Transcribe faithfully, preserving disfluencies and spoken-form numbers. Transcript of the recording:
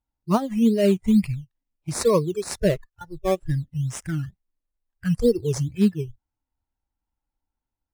While he lay thinking, he saw a little speck up above him in the sky, and thought it was an eagle.